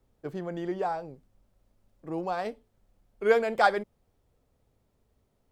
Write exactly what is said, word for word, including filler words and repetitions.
เธอพิมพ์วันนี้หรือยังรู้ไหมเรื่องนั้นกลายเป็น